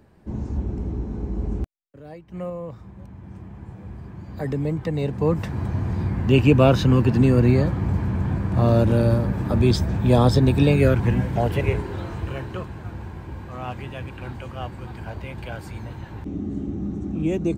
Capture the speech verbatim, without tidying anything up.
Right no Edmonton airport. देखिए बाहर snow कितनी हो रही है और अभी यहाँ से निकलेंगे और फिर पहुँचेंगे टोरंटो और आगे जाके टोरंटो का आपको दिखाते हैं क्या सीन है। ये देख